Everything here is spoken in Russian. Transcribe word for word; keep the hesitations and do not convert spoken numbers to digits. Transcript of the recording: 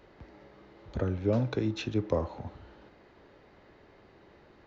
про львенка и черепаху